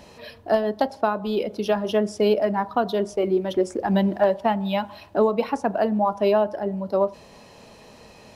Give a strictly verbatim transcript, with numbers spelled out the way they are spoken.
تدفع باتجاه جلسة انعقاد جلسة لمجلس الأمن ثانية، وبحسب المعطيات المتوفرة